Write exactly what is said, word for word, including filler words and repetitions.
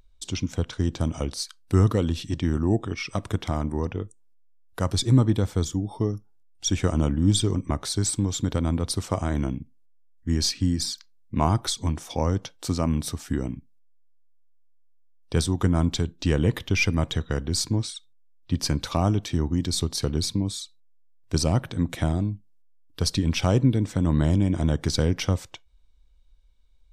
Vertretern als bürgerlich-ideologisch abgetan wurde, gab es immer wieder Versuche, Psychoanalyse und Marxismus miteinander zu vereinen, wie es hieß, Marx und Freud zusammenzuführen. Der sogenannte dialektische Materialismus, die zentrale Theorie des Sozialismus, besagt im Kern, dass die entscheidenden Phänomene in einer Gesellschaft